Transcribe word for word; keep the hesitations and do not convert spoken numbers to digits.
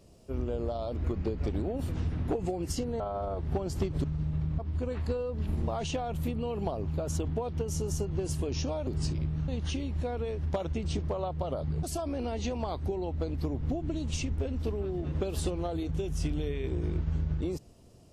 La Arcul de Triunf, că vom ține la Constituție. Cred că așa ar fi normal, ca să poată să se desfășoare cei care participă la paradă. Să amenajăm acolo pentru public și pentru personalitățile